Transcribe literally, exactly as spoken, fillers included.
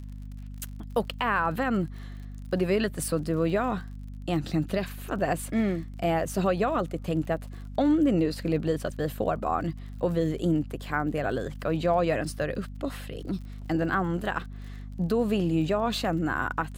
Och även, och det var ju lite så du och jag egentligen träffades, mm. eh, så har jag alltid tänkt att om det nu skulle bli så att vi får barn och vi inte kan dela lika och jag gör en större uppoffring än den andra, då vill ju jag känna att